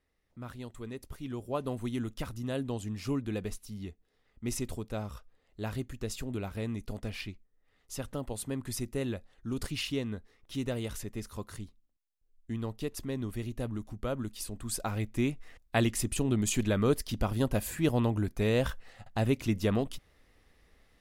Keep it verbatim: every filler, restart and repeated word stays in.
Marie-Antoinette prie le roi d'envoyer le cardinal dans une geôle de la Bastille. Mais c'est trop tard, la réputation de la reine est entachée. Certains pensent même que c'est elle, l'Autrichienne, qui est derrière cette escroquerie. Une enquête mène aux véritables coupables qui sont tous arrêtés, à l'exception de Monsieur de la Motte qui parvient à fuir en Angleterre avec les diamants qui...